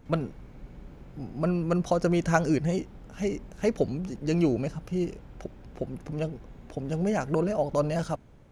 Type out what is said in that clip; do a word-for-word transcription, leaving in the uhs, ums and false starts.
มันมันมันพอจะมีทางอื่นให้ให้ให้ผมยังอยู่ไหมครับพี่ผมผมผมยังผมยังไม่อยากโดนไล่ออกตอนนี้ครับ